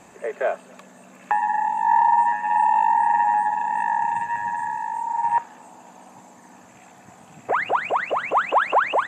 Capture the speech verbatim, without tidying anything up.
Hey, test.